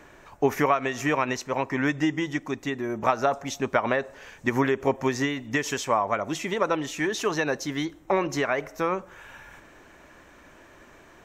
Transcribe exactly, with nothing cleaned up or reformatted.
au fur et à mesure, en espérant que le débit du côté de Brazza puisse nous permettre de vous les proposer dès ce soir. Voilà, vous suivez, madame, monsieur, sur Ziana T V en direct.